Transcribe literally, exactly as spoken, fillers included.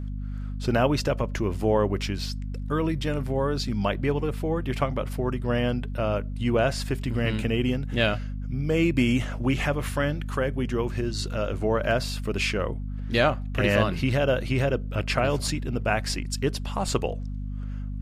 So now we step up to a Vora, which is early gen Voras you might be able to afford. You're talking about forty grand uh, U S, fifty grand mm-hmm. Canadian. Yeah. Maybe. We have a friend, Craig, we drove his uh, Evora S for the show. Yeah, pretty and fun. He had a he had a, a child seat in the back seats. It's possible